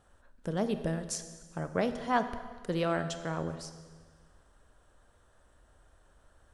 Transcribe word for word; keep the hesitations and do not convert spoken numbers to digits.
The ladybirds are a great help to the orange growers.